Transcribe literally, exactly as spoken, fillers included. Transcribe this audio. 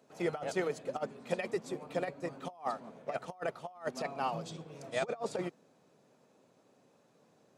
to you about yep. too is uh, connected to connected car, like yep. car to car technology. Yep. What else are you?